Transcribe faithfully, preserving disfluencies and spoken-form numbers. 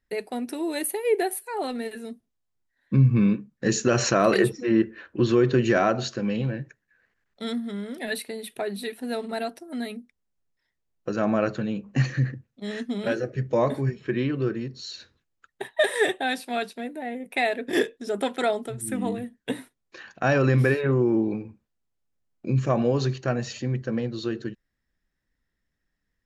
É quanto esse aí da sala mesmo. Uhum. Esse da sala, A gente- esse Os Oito Odiados também, né? Uhum, eu acho que a gente pode fazer uma maratona, hein? Fazer uma maratoninha. Traz Uhum. a pipoca, o refri, o Doritos. Eu acho uma ótima ideia. Quero. Já tô pronta pra esse E... rolê. Ah, eu lembrei o... um famoso que tá nesse filme também, dos Oito